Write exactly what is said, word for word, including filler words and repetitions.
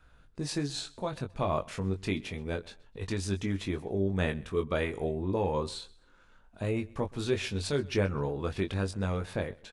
This is quite apart from the teaching that it is the duty of all men to obey all laws, a proposition so general that it has no effect